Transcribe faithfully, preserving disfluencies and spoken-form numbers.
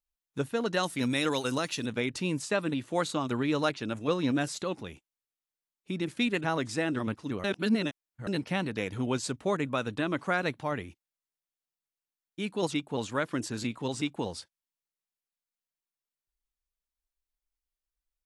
The Philadelphia mayoral election of eighteen seventy-four saw the re-election of William S. Stokely. He defeated Alexander McClure, a candidate who was supported by the Democratic Party. Equals equals references equals equals